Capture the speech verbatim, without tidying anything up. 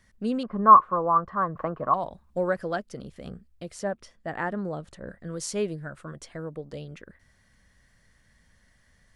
Mimi could not for a long time think at all, or recollect anything, except that Adam loved her and was saving her from a terrible danger.